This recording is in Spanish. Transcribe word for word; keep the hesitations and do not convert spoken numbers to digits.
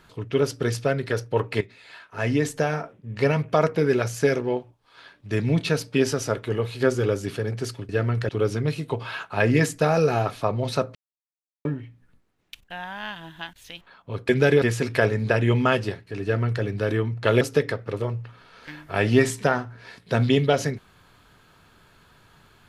culturas prehispánicas, porque ahí está gran parte del acervo de muchas piezas arqueológicas de las diferentes que llaman culturas de México. Ahí está la famosa Ah, ajá, sí. o calendario, que es el calendario maya, que le llaman calendario, calendario azteca, perdón. Ahí Ujú. está. También vas a